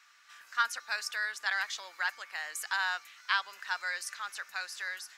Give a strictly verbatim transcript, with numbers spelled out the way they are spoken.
concert posters that are actual replicas of album covers, concert posters,